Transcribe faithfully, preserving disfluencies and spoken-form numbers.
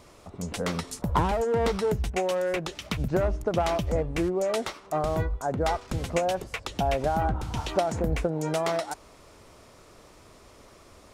Awesome turns. I rode this board just about everywhere. Um, I dropped some cliffs. I got stuck in some gnarly.